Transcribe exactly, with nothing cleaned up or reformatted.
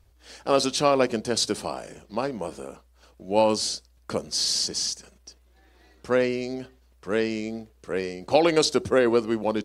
And as a child, I can testify, my mother was consistent. Praying, praying, praying, calling us to pray whether we wanted